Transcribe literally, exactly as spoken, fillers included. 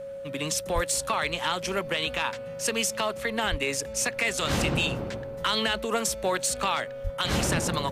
biling sports car ni Aljo Rabrenica sa may Scout Fernandez sa Quezon City. Ang naturang sports car ang isa sa mga